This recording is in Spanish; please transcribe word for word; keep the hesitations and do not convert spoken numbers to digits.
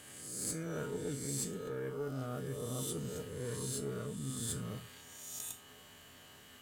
Bueno, de forma absoluta.